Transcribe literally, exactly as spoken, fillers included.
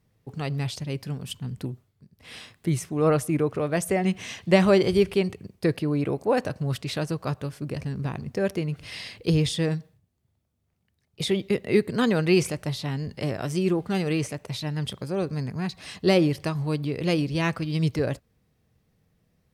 nagymesterei, tudom, most nem túl peaceful orosz írókról beszélni, de hogy egyébként tök jó írók voltak, most is azok, attól függetlenül bármi történik, és, és hogy ők nagyon részletesen, az írók nagyon részletesen, nem csak az orosz, mindenki más, leírta, hogy leírják, hogy ugye mi történt.